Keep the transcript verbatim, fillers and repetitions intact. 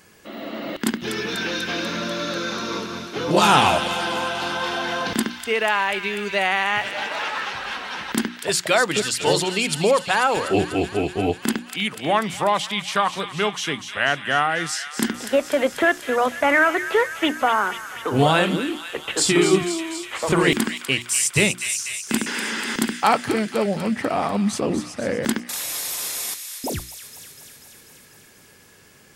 Wow. Did I do that? This garbage disposal needs more power. Oh, oh, oh, oh. Eat one frosty chocolate milkshake, bad guys. Get to the Tootsie Roll center of a Tootsie Pop. One, two, three. It stinks. I can't go on trial. I'm so sad.